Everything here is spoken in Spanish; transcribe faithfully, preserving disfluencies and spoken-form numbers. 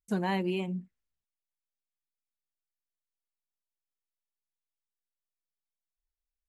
Zona de bien.